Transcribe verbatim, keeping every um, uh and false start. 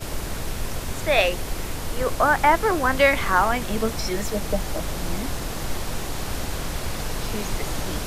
Say, you ever wonder how I'm able to do this with the help of you? Choose the seat.